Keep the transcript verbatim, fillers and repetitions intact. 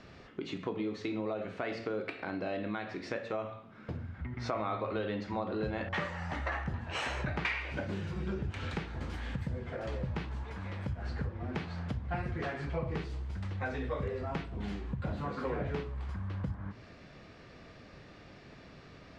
which you've probably all seen all over Facebook and uh, in the mags, et cetera. Somehow I got lured into modelling it. Okay, that's cool, man. Hands, hands in pockets. Hands in your pockets, man. Ooh, that's nice and casual.